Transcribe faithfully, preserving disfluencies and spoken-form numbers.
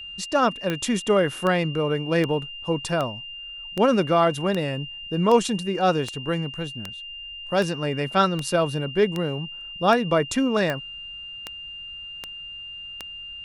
He stopped at a two-story frame building labeled Hotel. One of the guards went in, then motioned to the others to bring the prisoners. Presently, they found themselves in a big room, lighted by two lamps.